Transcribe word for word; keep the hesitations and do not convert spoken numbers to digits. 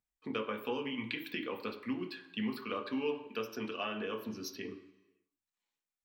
und dabei vorwiegend giftig auf das Blut, die Muskulatur und das zentrale Nervensystem.